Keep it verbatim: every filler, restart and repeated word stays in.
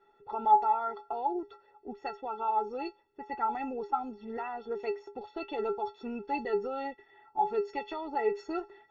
promoteur autre ou que ça soit rasé, c'est quand même au centre du village. Là. Fait que c'est pour ça qu'il y a l'opportunité de dire on fait quelque chose avec ça.